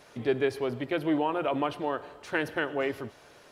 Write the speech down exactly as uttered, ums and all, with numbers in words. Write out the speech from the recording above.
we did this was because we wanted a much more transparent way for